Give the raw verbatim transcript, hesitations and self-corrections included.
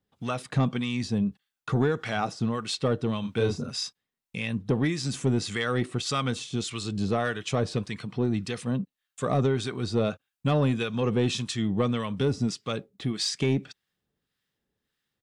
left companies and career paths in order to start their own business. And the reasons for this vary. For some, it just was a desire to try something completely different. For others, it was uh, not only the motivation to run their own business, but to escape